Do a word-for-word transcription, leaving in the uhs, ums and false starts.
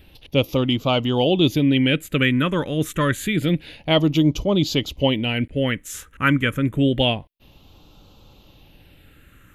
The thirty-five-year-old is in the midst of another All-Star season, averaging twenty-six point nine points. I'm Gethin Coolbaugh.